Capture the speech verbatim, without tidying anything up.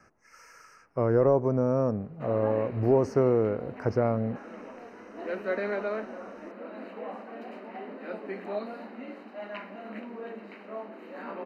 어, 여러분은 어, 무엇을 가장